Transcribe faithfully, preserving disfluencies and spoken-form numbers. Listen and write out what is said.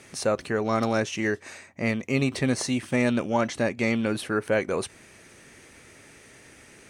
South Carolina last year, and any Tennessee fan that watched that game knows for a fact that was